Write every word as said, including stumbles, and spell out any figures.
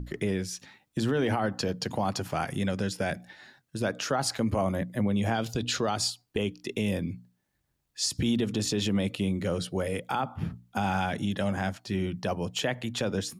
is is really hard to to quantify. You know, there's that there's that trust component, and when you have the trust baked in, speed of decision making goes way up. Uh, you don't have to double check each other's